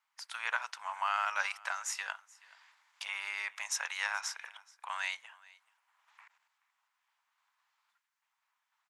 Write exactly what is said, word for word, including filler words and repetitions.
tú tuvieras a tu mamá a la distancia, ¿qué pensarías hacer con ella?